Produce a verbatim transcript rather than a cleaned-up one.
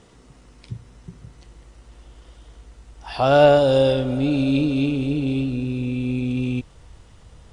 حميم